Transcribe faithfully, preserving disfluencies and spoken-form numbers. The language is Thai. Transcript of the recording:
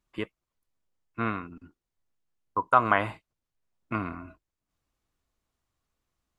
พิษอืมถูกต้องไหมอืม